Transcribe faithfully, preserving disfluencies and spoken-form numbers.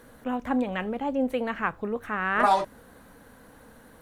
เราทำอย่างนั้นไม่ได้จริงๆนะคะคุณลูกค้าเรา